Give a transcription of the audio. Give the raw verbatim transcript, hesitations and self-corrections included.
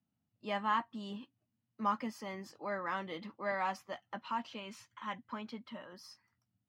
Yavapai moccasins were rounded, whereas the Apaches had pointed toes.